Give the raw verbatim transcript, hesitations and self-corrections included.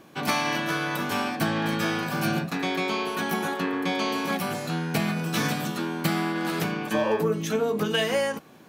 Forward trouble and